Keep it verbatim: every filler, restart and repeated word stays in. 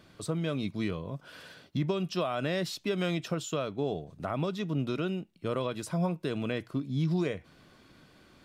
여섯 명이고요. 이번 주 안에 십여 명이 철수하고 나머지 분들은 여러 가지 상황 때문에 그 이후에